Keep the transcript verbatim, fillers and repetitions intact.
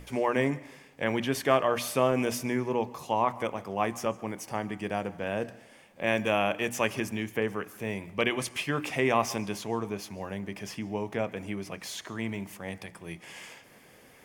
this morning, and we just got our son this new little clock that like lights up when it's time to get out of bed. And uh, it's like his new favorite thing. But it was pure chaos and disorder this morning because he woke up and he was like screaming frantically.